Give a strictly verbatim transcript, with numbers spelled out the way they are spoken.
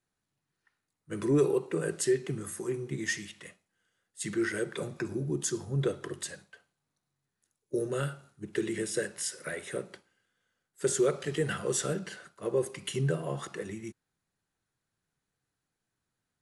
Mein Bruder Otto erzählte mir folgende Geschichte. Sie beschreibt Onkel Hugo zu hundert Prozent. Oma, mütterlicherseits Reichert, versorgte den Haushalt, gab auf die Kinder Acht, erledigte